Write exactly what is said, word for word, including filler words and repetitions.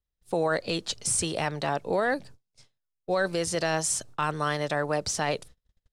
four H C M dot org, or visit us online at our website,